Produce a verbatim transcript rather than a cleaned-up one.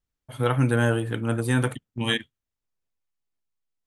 راح من دماغي ابن الذين ده كان اسمه ايه؟